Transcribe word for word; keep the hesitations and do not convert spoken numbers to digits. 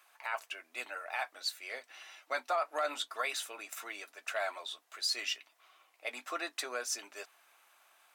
after-dinner atmosphere when thought runs gracefully free of the trammels of precision, and he put it to us in this